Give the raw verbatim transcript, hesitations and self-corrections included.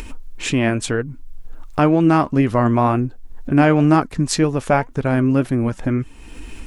she answered. "I will not leave Armand, and I will not conceal the fact that I am living with him."